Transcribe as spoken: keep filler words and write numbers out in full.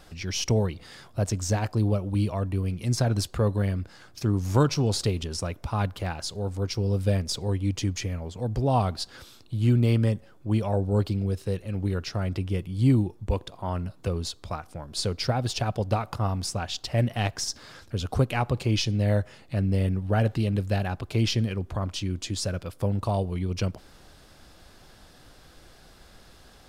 your story. That's exactly what we are doing inside of this program through virtual stages like podcasts or virtual events or YouTube channels or blogs. You name it, we are working with it, and we are trying to get you booked on those platforms. So travis chappell dot com slash ten X. There's a quick application there, and then right at the end of that application, it'll prompt you to set up a phone call where you'll jump